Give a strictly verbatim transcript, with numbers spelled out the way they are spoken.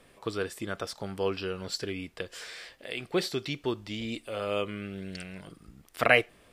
cosa destinata a sconvolgere le nostre vite. In questo tipo di um, fretta